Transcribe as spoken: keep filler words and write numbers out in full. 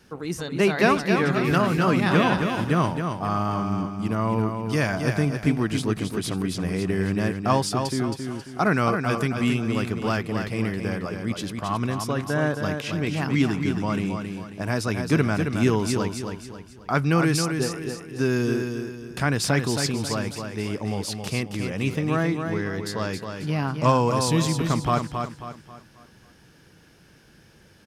A reason. They Sorry, don't need a reason. No, no, you don't. You don't. don't. Um, you know, yeah, I think people were just looking for some reason to hate her, and that also too. I don't know. I think being like a black entertainer that like reaches prominence like that, like she makes really good money and has like a good amount of deals. Like I've noticed that the kind of cycle seems like they almost can't do anything right, where it's like, oh, as soon as you become popular.